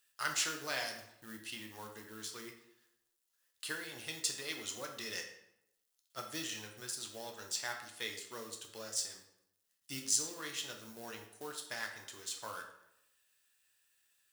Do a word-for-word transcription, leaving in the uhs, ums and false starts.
I'm sure glad, he repeated more vigorously. Carrying him today was what did it. A vision of Missus Waldron's happy face rose to bless him. The exhilaration of the morning coursed back into his heart.